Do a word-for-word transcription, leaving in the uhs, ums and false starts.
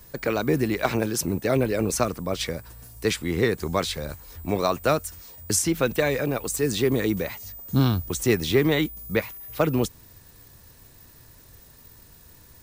العباد اللي احنا الاسم نتاعنا لانه صارت برشا تشويهات وبرشا مغالطات. الصفه نتاعي انا استاذ جامعي باحث. مم. استاذ جامعي باحث فرد مست...